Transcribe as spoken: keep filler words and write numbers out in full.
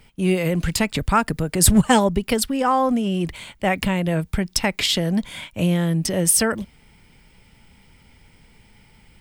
You, and protect your pocketbook as well, because we all need that kind of protection, and uh, certainly